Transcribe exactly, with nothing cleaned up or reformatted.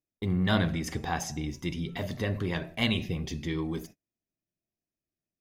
In none of these capacities did he evidently have anything to do with